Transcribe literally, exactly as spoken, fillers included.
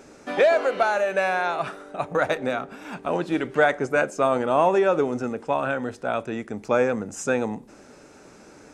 Everybody now. All right, now, I want you to practice that song and all the other ones in the clawhammer style till you can play them and sing them